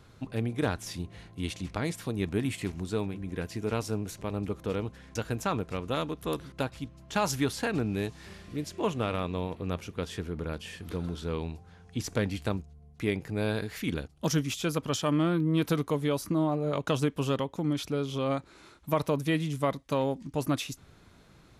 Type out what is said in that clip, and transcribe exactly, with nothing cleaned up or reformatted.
emigracji. Jeśli Państwo nie byliście w Muzeum Emigracji, to razem z panem doktorem zachęcamy, prawda? Bo to taki czas wiosenny, więc można rano na przykład się wybrać do muzeum i spędzić tam piękne chwile. Oczywiście zapraszamy nie tylko wiosną, ale o każdej porze roku. Myślę, że warto odwiedzić, warto poznać historię.